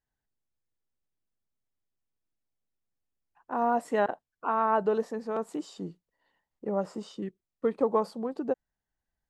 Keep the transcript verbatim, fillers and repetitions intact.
Ah, sim, a, a adolescência eu assisti. Eu assisti, porque eu gosto muito dela.